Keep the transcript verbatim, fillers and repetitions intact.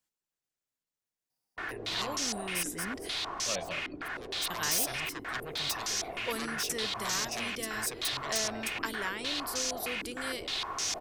Augenhöhe sind, erreicht. Und äh, da wieder ähm, allein so, so Dinge